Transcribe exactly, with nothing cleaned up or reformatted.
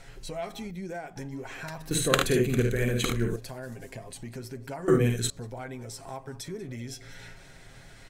So after you do that, then you have to start taking advantage of your retirement accounts, because the government is providing us opportunities